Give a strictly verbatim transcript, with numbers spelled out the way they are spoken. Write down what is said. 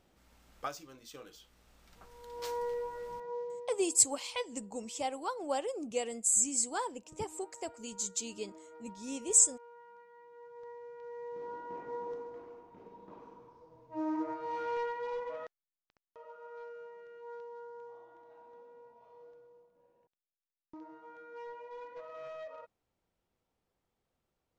Paz y bendiciones. Ad yettweḥḥed deg umkerwa war nnger n tzizwa deg tafukt akked yijeǧǧigen deg yidis n